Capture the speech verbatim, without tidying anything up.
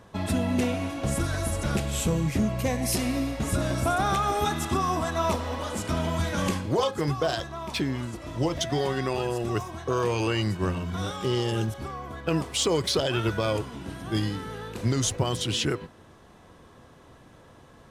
To me, so you can see oh, what's going on. What's going on. Welcome back to What's Going On with Earl Ingram, and I'm so excited about the new sponsorship